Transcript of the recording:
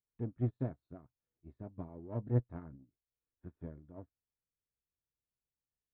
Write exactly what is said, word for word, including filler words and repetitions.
Den prinsessa Isabeau av Bretagne, förföljd av